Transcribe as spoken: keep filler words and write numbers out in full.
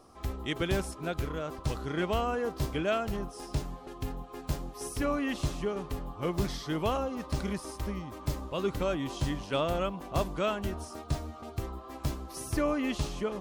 и блеск наград покрывает глянец. Все еще вышивает кресты полыхающий жаром афганец. Все еще